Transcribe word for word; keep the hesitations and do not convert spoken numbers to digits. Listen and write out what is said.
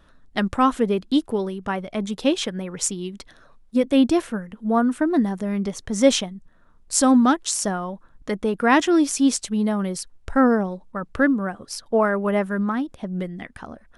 and profited equally by the education they received, yet they differed one from another in disposition, so much so that they gradually ceased to be known as Pearl or Primrose or whatever might have been their color.